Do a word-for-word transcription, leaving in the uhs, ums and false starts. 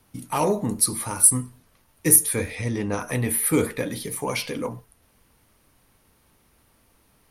Die Augen zu fassen, ist für Helena eine fürchterliche Vorstellung.